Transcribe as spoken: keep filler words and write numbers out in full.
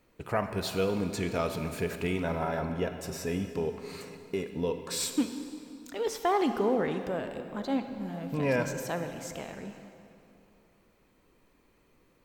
the Krampus film in two thousand fifteen, and I am yet to see, but it looks... It was fairly gory, but I don't know if it's yeah. necessarily scary.